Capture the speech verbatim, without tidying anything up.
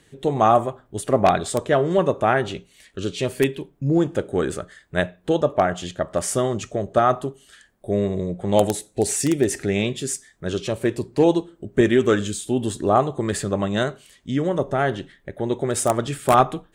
tomava os trabalhos. Só que a uma da tarde eu já tinha feito muita coisa, né? Toda a parte de captação, de contato com, com novos possíveis clientes, né? Já tinha feito todo o período ali de estudos lá no comecinho da manhã, e uma da tarde é quando eu começava de fato